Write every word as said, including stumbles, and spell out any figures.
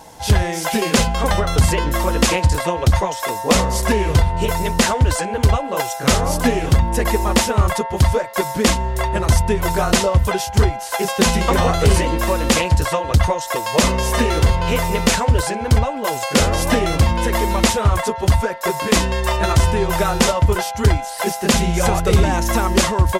Chain. Still, I'm representing for them gangsters all across the world. Still, hitting them corners and them lolos, girl. Still, taking my time to perfect the beat, and I still got love for the streets. It's the D R E. I'm representing for them gangsters all across the world. Still, hitting them corners and them lolos, girl. Still, taking my time to perfect the beat, and I still got love for the streets. It's the D R E. Since the last time you heard from